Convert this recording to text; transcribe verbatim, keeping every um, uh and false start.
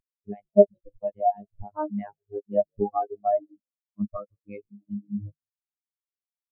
Gleichzeitig war der ein Parameer für Diaspora-Gemeinden und Autokirchen in Indien.